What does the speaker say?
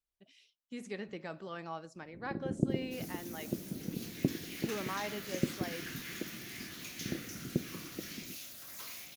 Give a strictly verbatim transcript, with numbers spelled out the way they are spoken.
he's going to think I'm blowing all of his money recklessly. And like, who am I to just like